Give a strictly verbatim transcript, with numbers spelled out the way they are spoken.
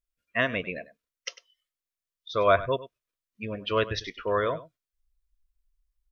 animating them. So I hope you enjoyed this tutorial.